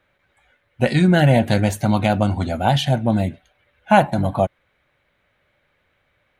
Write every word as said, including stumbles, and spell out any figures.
De ő már eltervezte magában, hogy a vásárba megy, hát nem akar